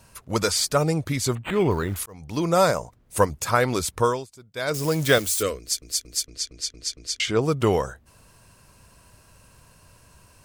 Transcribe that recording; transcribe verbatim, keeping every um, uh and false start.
with a stunning piece of jewelry from Blue Nile. From timeless pearls to dazzling gemstones, she'll adore.